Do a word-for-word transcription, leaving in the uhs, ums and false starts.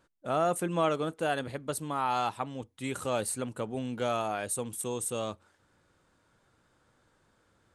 اه في المهرجانات يعني بحب اسمع حمو الطيخة، اسلام كابونجا، عصام صوصة.